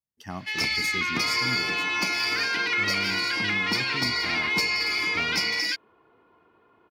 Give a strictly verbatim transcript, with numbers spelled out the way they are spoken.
account for the precision of symbols. And in looking at